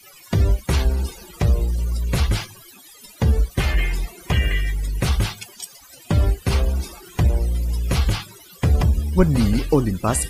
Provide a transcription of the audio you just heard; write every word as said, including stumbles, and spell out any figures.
วันนี้โอลิมปัส